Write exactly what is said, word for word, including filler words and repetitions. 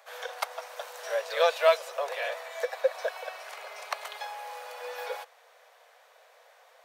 You got drugs? Okay.